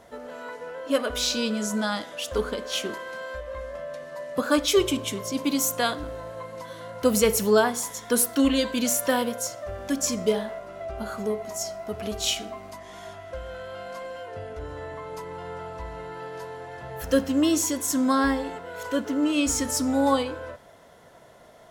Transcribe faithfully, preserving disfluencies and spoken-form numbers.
Я вообще не знаю, что хочу. Похочу чуть-чуть и перестану. То взять власть, то стулья переставить, то тебя похлопать по плечу. В тот месяц май, в тот месяц мой